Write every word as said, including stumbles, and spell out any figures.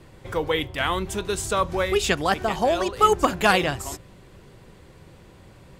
make a way down to the subway. We should let the Holy Boopa guide us.